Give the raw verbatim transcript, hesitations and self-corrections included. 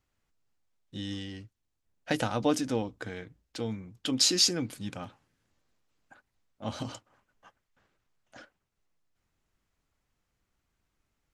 이 하여튼 아버지도 그 좀 좀 치시는 분이다. 어,